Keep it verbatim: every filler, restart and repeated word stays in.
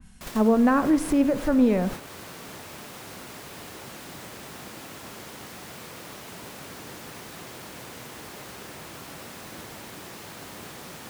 I will not receive it from you.